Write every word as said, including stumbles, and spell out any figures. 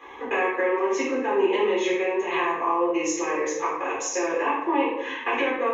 the background. Once you click on the image, you're going to have all of these sliders pop up. So at that point, after I've got